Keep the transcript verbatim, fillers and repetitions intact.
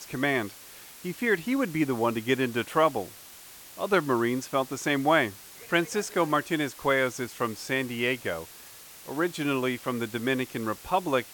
command. He feared he would be the one to get into trouble. Other Marines felt the same way. Francisco Martinez Cuellos is from San Diego. Originally from the Dominican Republic,